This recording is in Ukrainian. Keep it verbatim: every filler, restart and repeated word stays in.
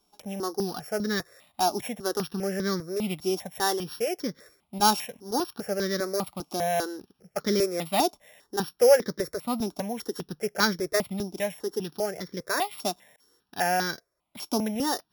не могу, особенно а, учитывая то, что мы живем в мире, где есть социальные сети, наш мозг, особенно мозг вот, э, поколения Z, настолько приспособлен к тому, что типа ты каждые пять минут берешь свой телефон и отвлекаешься, э, что мне